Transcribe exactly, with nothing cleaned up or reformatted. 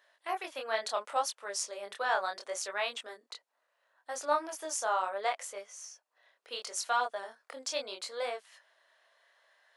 Everything went on prosperously and well under this arrangement, as long as the Tsar Alexis, Peter's father, continued to live.